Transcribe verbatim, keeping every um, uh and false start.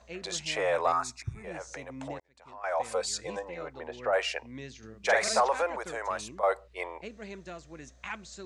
as chair last year, have been appointed to high office in the new administration. Jake Sullivan, with whom I spoke in... Abraham does what is absolutely